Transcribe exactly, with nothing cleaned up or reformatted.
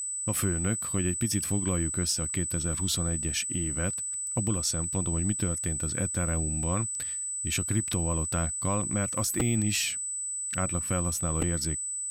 a főnök, hogy egy picit foglaljuk össze a kétezer-huszonegyes évet, abból a szempontból, hogy mi történt az Ethereumban és a kriptovalutákkal, mert azt én is átlag felhasználó érzék.